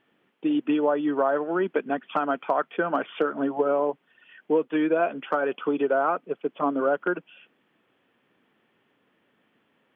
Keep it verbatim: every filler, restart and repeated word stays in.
the B Y U rivalry, but next time I talk to him, I certainly will will do that and try to tweet it out if it's on the record.